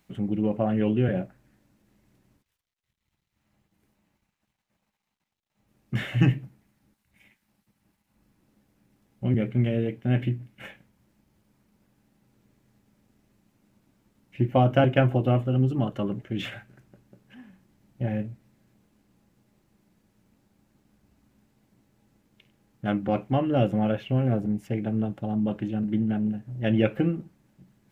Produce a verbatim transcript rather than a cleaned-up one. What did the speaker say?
Bütün gruba falan yolluyor ya. Onun yakın gelecekten hep FIFA atarken fotoğraflarımızı mı atalım çocuğa? Yani yani bakmam lazım, araştırmam lazım. Instagram'dan falan bakacağım bilmem ne. Yani yakın